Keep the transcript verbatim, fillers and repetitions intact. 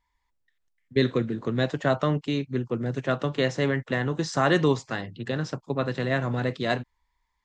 बिल्कुल बिल्कुल, मैं तो चाहता हूँ कि बिल्कुल मैं तो चाहता हूँ कि ऐसा इवेंट प्लान हो कि सारे दोस्त आए, ठीक है ना, सबको पता चले यार हमारा कि यार